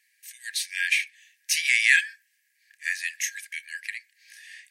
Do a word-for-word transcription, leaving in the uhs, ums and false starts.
forward slash T A M, as in Truth About Marketing.